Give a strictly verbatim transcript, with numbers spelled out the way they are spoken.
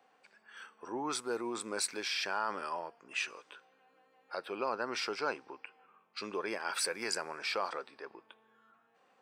روز به روز مثل شمع آب می شد. فتح‌الله آدم شجاعی بود، چون دوره افسری زمان شاه را دیده بود.